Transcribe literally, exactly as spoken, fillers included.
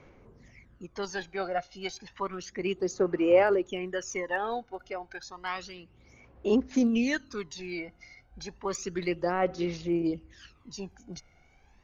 e todas as biografias que foram escritas sobre ela e que ainda serão, porque é um personagem infinito de, de possibilidades de, de,